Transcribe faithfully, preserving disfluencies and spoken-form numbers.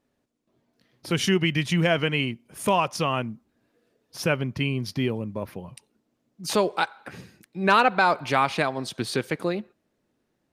So, Shuby, did you have any thoughts on seventeen's deal in Buffalo? So, uh, not about Josh Allen specifically,